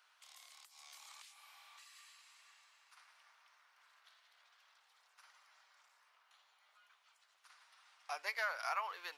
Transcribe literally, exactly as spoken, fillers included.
I think I, I don't even